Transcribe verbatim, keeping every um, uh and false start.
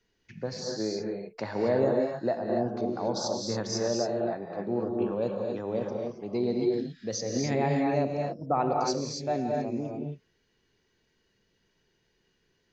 مش بس كهوايه، لا انا ممكن اوصل بيها رساله يعني كدور الهوايات الهوايات التقليديه دي بسميها يعني ان هي بتخضع لقسم الفن، فممكن